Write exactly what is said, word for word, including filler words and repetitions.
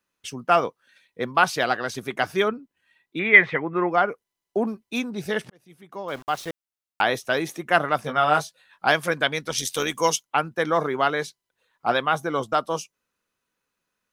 resultado en base a la clasificación y, en segundo lugar, un índice específico en base a estadísticas relacionadas a enfrentamientos históricos ante los rivales, además de los datos